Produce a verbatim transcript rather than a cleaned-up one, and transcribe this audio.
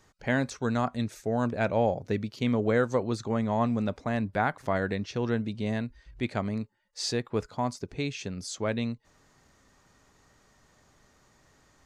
Parents were not informed at all. They became aware of what was going on when the plan backfired and children began becoming sick with constipation, sweating,